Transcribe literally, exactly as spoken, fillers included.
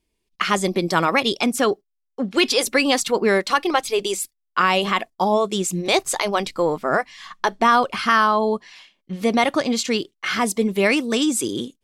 hasn't been done already. And so, which is bringing us to what we were talking about today. These, I had all these myths I want to go over about how the medical industry has been very lazy